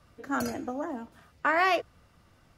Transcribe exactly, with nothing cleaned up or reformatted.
Comment below. All right.